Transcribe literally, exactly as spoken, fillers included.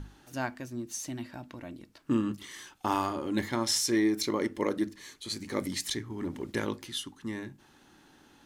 zákaznic si nechá poradit. Hmm. A nechá si třeba i poradit, co se týká výstřihu nebo délky sukně?